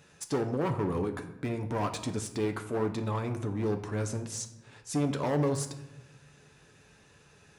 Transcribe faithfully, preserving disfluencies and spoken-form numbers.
Still more heroic, being brought to the stake for denying the real presence, seemed almost